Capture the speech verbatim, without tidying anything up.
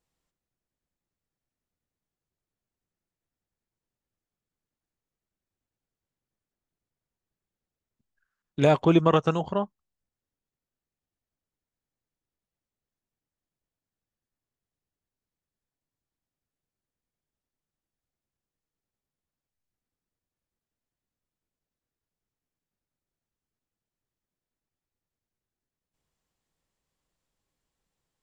لا، قولي مرة أخرى.